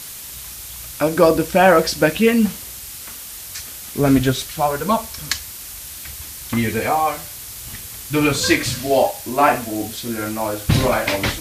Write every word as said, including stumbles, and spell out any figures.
I've got the Ferox back in. Let me just power them up. Here they are. Those are six watt light bulbs, so they're not as bright.